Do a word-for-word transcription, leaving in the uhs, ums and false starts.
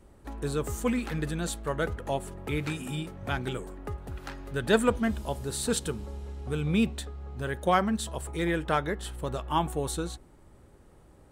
is a fully indigenous product of A D E Bangalore. The development of this system will meet the requirements of aerial targets for the armed forces